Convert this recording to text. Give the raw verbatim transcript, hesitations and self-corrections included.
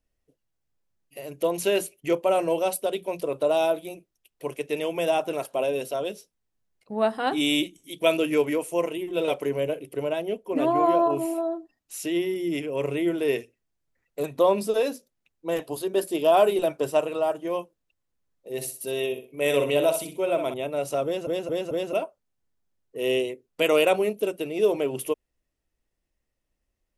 Entonces, yo para no gastar y contratar a alguien, porque tenía humedad en las paredes, ¿sabes? Ajá. Y, y cuando llovió fue horrible la primera, el primer año con la lluvia, uff, No. sí, horrible. Entonces me puse a investigar y la empecé a arreglar yo. Este, me dormía a las cinco de la mañana, ¿sabes? ¿Sabes? ¿Sabes? ¿Sabes? ¿Verdad? Eh, pero era muy entretenido, me gustó